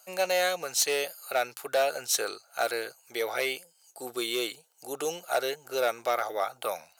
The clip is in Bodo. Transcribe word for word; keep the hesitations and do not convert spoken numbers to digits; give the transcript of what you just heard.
तेलेंगानाया मोनसे रानफुदा ओनसोल आरो बेवहाय गुबैयै गुदुं आरो गोरान बारहावा दं।